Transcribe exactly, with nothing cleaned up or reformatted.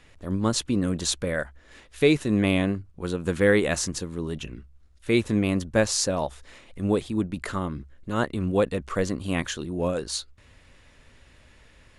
There must be no despair. Faith in man was of the very essence of religion. Faith in man's best self, in what he would become, not in what at present he actually was.